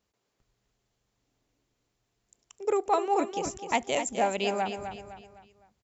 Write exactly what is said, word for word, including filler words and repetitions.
группа муркис отец гаврила